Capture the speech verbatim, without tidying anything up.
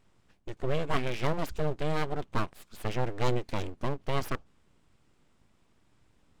incluindo uma região, mas que não tenha agrotóxico, seja orgânica. Então tem essa